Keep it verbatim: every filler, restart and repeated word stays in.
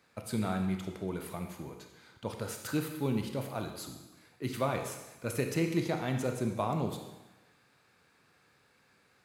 nationalen Metropole Frankfurt. Doch das trifft wohl nicht auf alle zu. Ich weiß, dass der tägliche Einsatz im Bahnhofs